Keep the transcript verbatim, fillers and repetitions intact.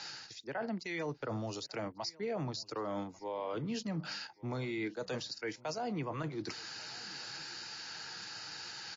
федеральным девелопером, мы уже строим в Москве, мы строим в Нижнем, мы готовимся строить в Казани и во многих других.